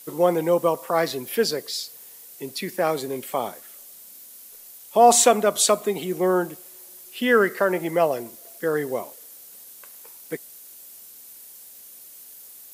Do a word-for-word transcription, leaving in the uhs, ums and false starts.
who won the Nobel Prize in Physics in two thousand five. Hall summed up something he learned here at Carnegie Mellon very well.